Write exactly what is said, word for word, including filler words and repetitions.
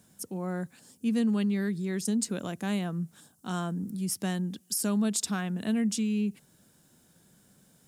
or even when you're years into it, like I am, um, you spend so much time and energy